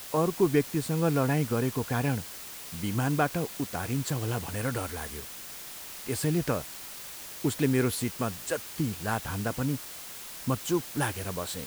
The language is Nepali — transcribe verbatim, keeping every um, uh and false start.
अर्को व्यक्तिसँग लडाईँ गरेको कारण विमानबाट उतारिन्छ होला भनेर डर लाग्यो। त्यसैले त उसले मेरो सिटमा जति लात हान्दा पनि म चुप लागेर बसेँ।